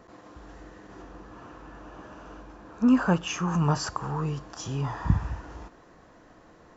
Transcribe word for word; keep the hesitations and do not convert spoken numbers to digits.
не хочу в москву идти